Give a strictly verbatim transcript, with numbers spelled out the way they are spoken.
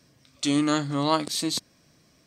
Do you know who likes his